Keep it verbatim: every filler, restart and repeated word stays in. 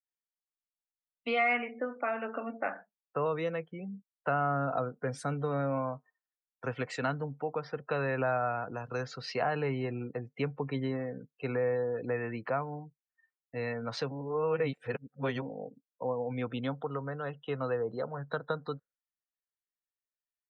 Bien, ¿y tú, Pablo, cómo estás? ¿Todo bien aquí? Estaba pensando, reflexionando un poco acerca de la- las redes sociales y el, el tiempo que, lle- que le, le dedicamos. Eh, no sé, por ahí, pero bueno, yo, o, o mi opinión por lo menos es que no deberíamos estar tanto